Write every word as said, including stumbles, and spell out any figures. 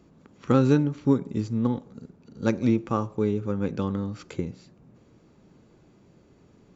frozen food is not likely pathway for McDonald's case